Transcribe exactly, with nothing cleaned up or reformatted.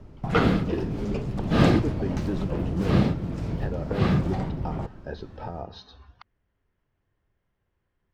It would be visible to me had I only looked up as it passed.